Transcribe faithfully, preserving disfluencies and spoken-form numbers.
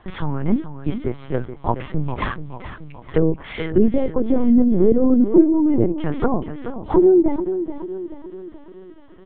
성은은 있을 수 없습니다. 또 의자에 꽂혀 있는 외로운 홀몸을 일으켜서 혼자